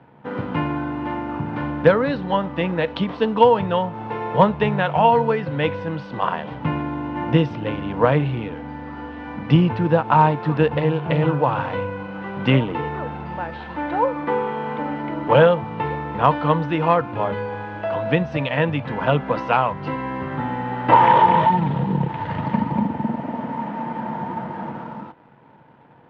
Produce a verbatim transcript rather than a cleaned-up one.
There is one thing that keeps him going though. One thing that always makes him smile. This lady right here. D to the I to the L L Y. Dilly. Well, now comes the hard part. Convincing Andy to help us out.